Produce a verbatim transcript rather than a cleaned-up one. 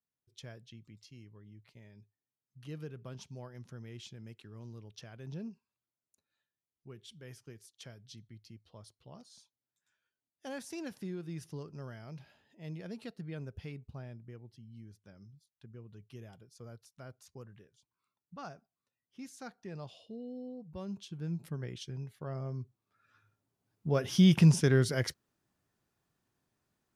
Chat G P T, where you can give it a bunch more information and make your own little chat engine, which basically it's Chat G P T plus plus. And I've seen a few of these floating around, and I think you have to be on the paid plan to be able to use them, to be able to get at it. So that's, that's what it is. But he sucked in a whole bunch of information from what he considers experts